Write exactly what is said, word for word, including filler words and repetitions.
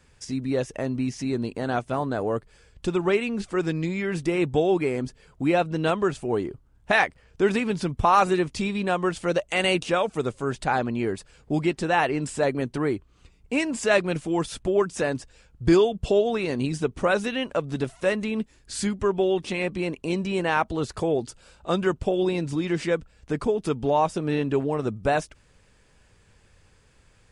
C B S, N B C, and the N F L Network, to the ratings for the New Year's Day bowl games, we have the numbers for you. Heck, there's even some positive T V numbers for the N H L for the first time in years. We'll get to that in segment three. In segment four, SportsSense, Bill Polian, he's the president of the defending Super Bowl champion Indianapolis Colts. Under Polian's leadership, the Colts have blossomed into one of the best